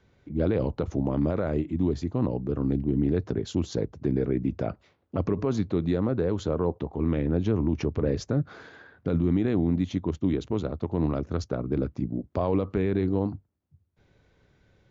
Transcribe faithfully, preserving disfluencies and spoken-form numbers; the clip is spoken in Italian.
Galeotta fu Mamma Rai, i due si conobbero nel duemilatré sul set dell'Eredità. A proposito di Amadeus, ha rotto col manager Lucio Presta. Dal duemilaundici costui è sposato con un'altra star della tivù, Paola Perego.